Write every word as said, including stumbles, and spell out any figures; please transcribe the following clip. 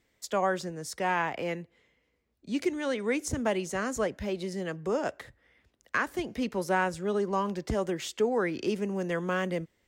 stars in the sky. And you can really read somebody's eyes like pages in a book. I think people's eyes really long to tell their story, even when their mind and